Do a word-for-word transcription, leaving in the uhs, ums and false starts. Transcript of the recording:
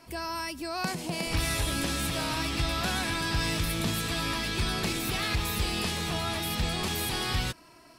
Got your hair, got your eyes, got your exact same horoscope sign.